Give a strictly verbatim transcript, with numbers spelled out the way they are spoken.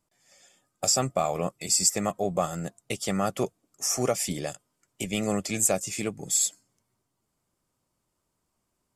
A San Paolo il sistema O-Bahn è chiamato Furafila e vengono utilizzati i filobus.